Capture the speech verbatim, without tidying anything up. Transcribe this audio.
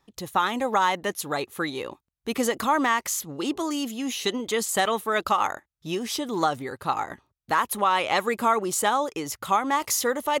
to find a ride that's right for you. Because at CarMax, we believe you shouldn't just settle for a car. You should love your car. That's why every car we sell is CarMax certified